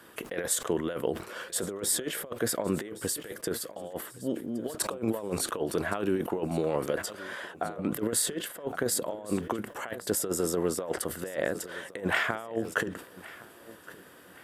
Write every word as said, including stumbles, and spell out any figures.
at a school level. So the research focused on their perspectives of what's going well in schools and how do we grow more of it. Um, the research focused on good practices as a result of that and how could